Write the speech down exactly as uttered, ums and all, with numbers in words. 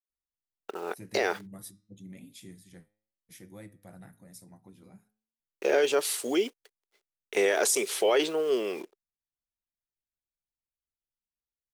Ah, Você tem é, alguma cidade em mente? Você já chegou aí pro Paraná? Conhece alguma coisa de lá? é, eu já fui. É, assim, Foz não.